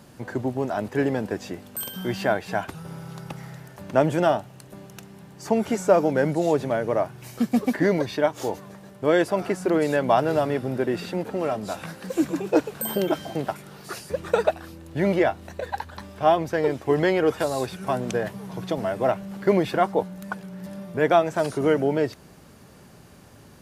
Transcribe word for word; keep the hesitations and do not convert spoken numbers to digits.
그 부분 안 틀리면 되지. 으쌰으쌰. 남준아, 손키스하고 멘붕 오지 말거라. 그 무시라고. 너의 손키스로 인해 많은 아미분들이 심쿵을 한다. 콩닥콩닥. 윤기야, 다음 생엔 돌멩이로 태어나고 싶어 하는데 걱정 말거라. 그 무시라고. 내가 항상 그걸 몸에